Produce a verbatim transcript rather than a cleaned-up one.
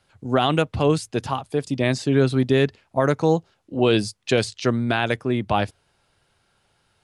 Roundup post, the top fifty dance studios we did article was just dramatically by